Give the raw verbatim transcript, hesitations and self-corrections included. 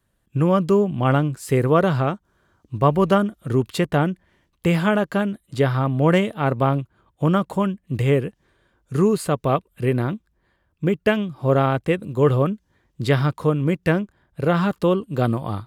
ᱱᱚᱣᱟ ᱫᱚ ᱢᱟᱲᱟᱝ ᱥᱮᱨᱣᱟ ᱨᱟᱦᱟ ᱵᱟᱵᱚᱫᱟᱱ ᱨᱩᱯ ᱪᱮᱛᱟᱱ ᱴᱮᱦᱟᱰ ᱟᱠᱟᱱ, ᱡᱟᱦᱟᱸ ᱢᱚᱬᱮ ᱟᱨᱵᱟᱝ ᱚᱱᱟ ᱠᱷᱚᱱ ᱰᱷᱮᱨ ᱨᱩᱼᱥᱟᱯᱟᱵᱽ ᱨᱮᱱᱟᱜ ᱢᱤᱫᱴᱟᱝ ᱦᱚᱨᱟ ᱟᱛᱮ ᱜᱚᱲᱦᱚᱱ ᱡᱟᱦᱟᱸ ᱠᱷᱚᱱ ᱢᱤᱫᱴᱟᱝ ᱨᱟᱦᱟ ᱛᱚᱞ ᱜᱟᱱᱚᱜᱼᱟ ᱾